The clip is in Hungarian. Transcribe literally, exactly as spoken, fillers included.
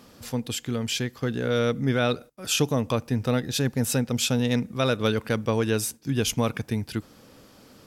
fontos különbség, hogy mivel sokan kattintanak, és egyébként szerintem, Sanyi, én veled vagyok ebben, hogy ez ügyes marketing trükk.